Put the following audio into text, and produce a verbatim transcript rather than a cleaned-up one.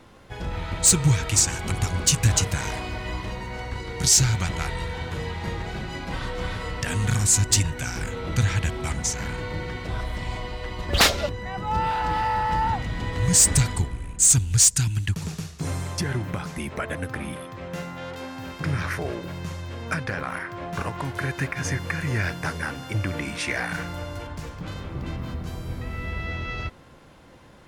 Sebuah kisah tentang cita-cita, persahabatan, dan rasa cinta terhadap bangsa. Mestakum, semesta mendukung. Jarum bakti pada negeri. Bravo adalah rokok kretek hasil karya tangan Indonesia.